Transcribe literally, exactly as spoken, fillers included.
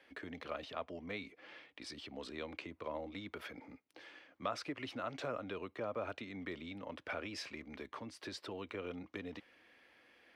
Königreich Abu Mey, die sich im Museum Quai Branly befinden. Maßgeblichen Anteil an der Rückgabe hat die in Berlin und Paris lebende Kunsthistorikerin Benedikte